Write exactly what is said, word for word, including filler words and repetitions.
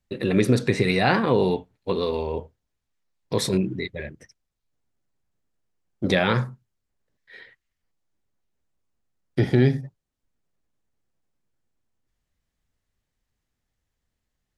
¿La misma especialidad o, o, o son diferentes? Ya. Ujú.